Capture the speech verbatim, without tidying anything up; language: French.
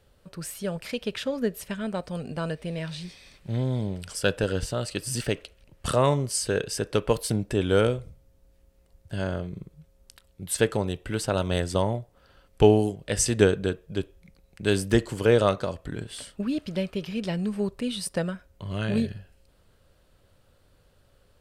Aussi, on crée quelque chose de différent dans, ton, dans notre énergie. Mmh, c'est intéressant ce que tu dis. Fait que prendre ce, cette opportunité-là, euh, du fait qu'on est plus à la maison, pour essayer de, de, de, de se découvrir encore plus. Oui, puis d'intégrer de la nouveauté, justement. Ouais. Oui.